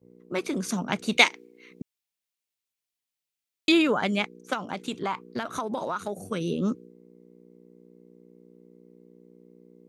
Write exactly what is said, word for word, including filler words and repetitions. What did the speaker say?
ไม่ถึงสองอาทิตย์อะที่อยู่อันเนี้ยสองอาทิตย์แล้วแล้วเขาบอกว่าเขาเคว้ง